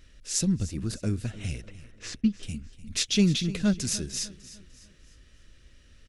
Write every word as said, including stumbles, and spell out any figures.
Somebody was overhead, speaking, exchanging courtesies.